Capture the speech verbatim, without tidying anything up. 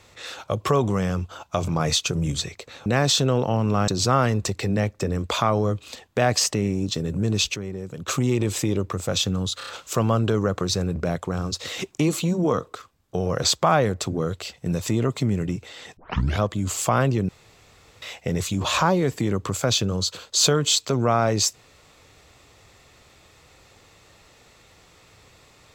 a program of Maestra Music, national online designed to connect and empower backstage and administrative and creative theater professionals from underrepresented backgrounds. If you work or aspire to work in the theater community, help you find your... And if you hire theater professionals, search the Rise